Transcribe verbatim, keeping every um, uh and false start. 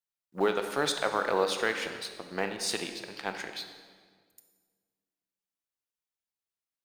were the first ever illustrations of many cities and countries.